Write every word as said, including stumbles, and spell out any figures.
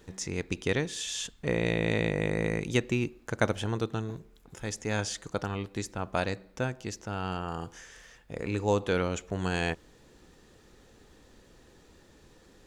έτσι, επίκαιρες, ε, γιατί κακά τα ψέματα όταν θα εστιάσει και ο καταναλωτής στα απαραίτητα και στα ε, λιγότερο, ας πούμε,